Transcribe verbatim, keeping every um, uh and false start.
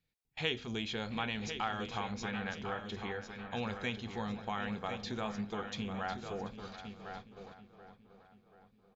Hey Felicia, my name is Ira Thomas, Internet Director here. I want to thank you for inquiring about a two thousand thirteen RAV four.